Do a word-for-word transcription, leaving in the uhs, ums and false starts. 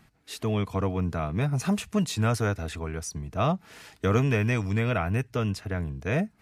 시동을 걸어본 다음에 한 삼십 분 지나서야 다시 걸렸습니다. 여름 내내 운행을 안 했던 차량인데